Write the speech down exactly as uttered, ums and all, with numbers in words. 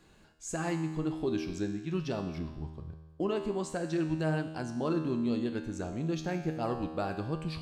سعی میکنه خودش و زندگی رو جمع و جور بکنه. اونا که مستاجر بودن از مال دنیا یه قطعه زمین داشتن که قرار بود بعدها توش